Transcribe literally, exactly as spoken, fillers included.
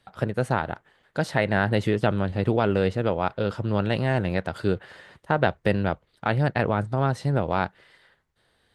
คณิตศาสตร์อ่ะก็ใช้นะในชีวิตประจำวันใช้ทุกวันเลยใช่แบบว่าเออคำนวณง่ายๆอะไรเงี้ยแต่คือถ้าแบบเป็นแบบอะไรที่มันแอดวานซ์มากๆเช่นแบบว่า